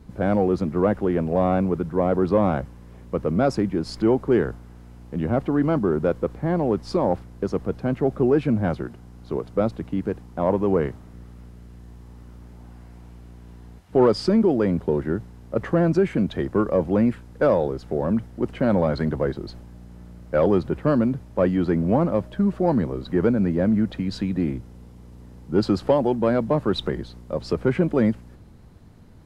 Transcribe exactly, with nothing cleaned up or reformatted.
The panel isn't directly in line with the driver's eye, but the message is still clear. And you have to remember that the panel itself is a potential collision hazard, so it's best to keep it out of the way. For a single lane closure, a transition taper of length L is formed with channelizing devices. L is determined by using one of two formulas given in the M U T C D. This is followed by a buffer space of sufficient length